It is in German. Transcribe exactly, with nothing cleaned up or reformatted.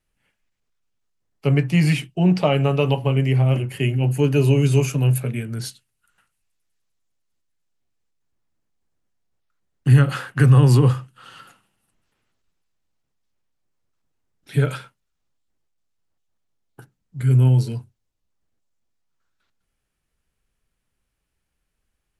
damit die sich untereinander nochmal in die Haare kriegen, obwohl der sowieso schon am Verlieren ist. Ja, genau so. Ja, genau so.